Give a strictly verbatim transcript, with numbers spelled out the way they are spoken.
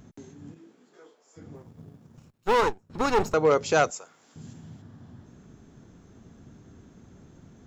джой будем с тобой общаться